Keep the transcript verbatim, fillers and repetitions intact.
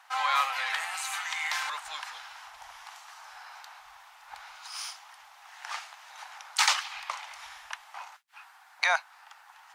Go out of there. Real flu flu. Go.